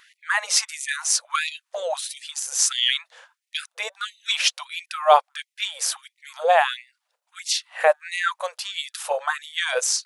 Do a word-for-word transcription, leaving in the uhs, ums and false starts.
Many citizens were opposed to his design, but did not wish to interrupt the peace with Milan, which had now continued for many years.